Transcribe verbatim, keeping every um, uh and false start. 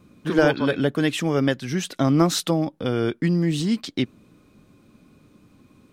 La, la, la connexion, on va mettre juste un instant euh, une musique et